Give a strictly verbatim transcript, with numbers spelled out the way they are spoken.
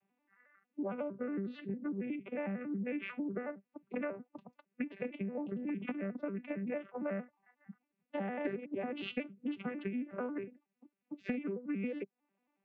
whatever is in the weekend, make sure that, you know, we're taking all the nutrients that we can get from it. And yeah, just, just try to eat healthy. See you,